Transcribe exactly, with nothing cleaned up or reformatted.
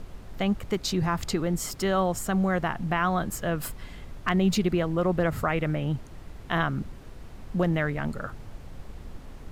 think that you have to instill somewhere that balance of, I need you to be a little bit afraid of me um, when they're younger.